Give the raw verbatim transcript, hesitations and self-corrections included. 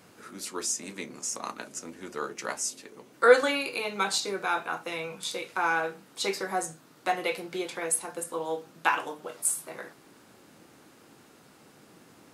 who's receiving the sonnets and who they're addressed to. Early in Much Ado About Nothing, uh, Shakespeare has Benedick and Beatrice have this little battle of wits there.